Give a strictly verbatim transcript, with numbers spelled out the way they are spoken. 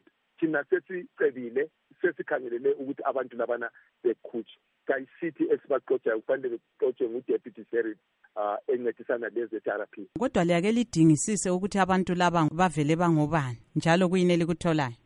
thina sesicebile sesikhangelele ukuthi abantu labana bekhutshwe kayisithi esibaxotshayo kufanele bexotshwe ngu-deputy sheriff uh, encedisana leze-T R P. Kodwa liyake lidingisise ukuthi abantu laba bavele bangobani njalo kuyini elikutholayo?